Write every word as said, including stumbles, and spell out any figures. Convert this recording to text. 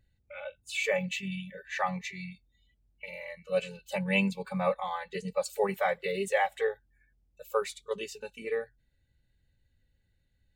uh, Shang-Chi or Shang-Chi and The Legend of the Ten Rings will come out on Disney Plus forty-five days after the first release in the theater.